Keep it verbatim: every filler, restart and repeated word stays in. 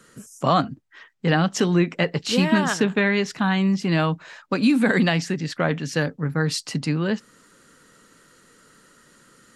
fun, you know, to look at achievements yeah. of various kinds, you know, what you very nicely described as a reverse to-do list.